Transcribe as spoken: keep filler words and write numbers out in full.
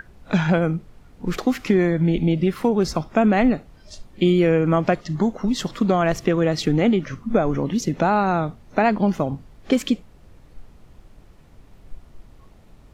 euh, où je trouve que mes, mes défauts ressortent pas mal et euh, m'impactent beaucoup, surtout dans l'aspect relationnel. Et du coup, bah aujourd'hui, c'est pas pas la grande forme. Qu'est-ce qui